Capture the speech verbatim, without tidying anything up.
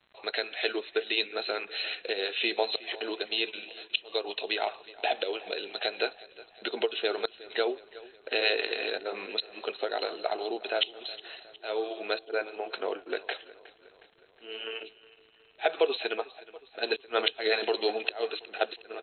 مكان حلو في برلين مثلا، في منظر حلو جميل، شجر وطبيعة، بحب أوي المكان ده، بيكون برضو فيها رومانسي الجو. مثلا ممكن اتفرج على على الغروب بتاع الشمس، أو مثلا ممكن أقول لك بحب برضو السينما، لأن السينما مش حاجة يعني برضو ممتعة، بس بحب السينما